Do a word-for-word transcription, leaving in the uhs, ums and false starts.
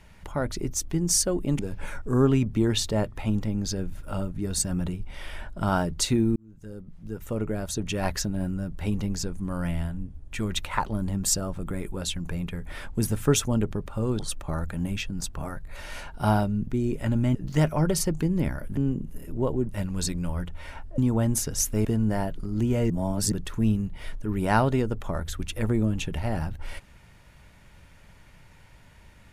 parks. It's been so into the early Bierstadt paintings of, of Yosemite uh, to the, the photographs of Jackson and the paintings of Moran. George Catlin himself, a great Western painter, was the first one to propose park, a nation's park, um, be an amendment. That artists have been there. And what would and was ignored. Nuensis, they've been that liaison between the reality of the parks, which everyone should have,